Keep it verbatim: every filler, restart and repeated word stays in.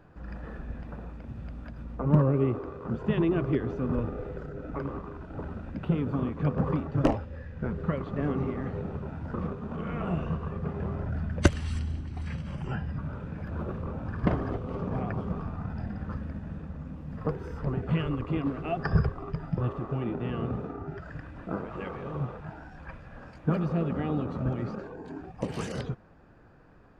I'm already, I'm standing up here, so the, I'm, the cave's only a couple feet tall. I'm crouched down here. Oops, let me pan the camera up. I'll have to point it down. Alright, there we go. Notice how the ground looks moist.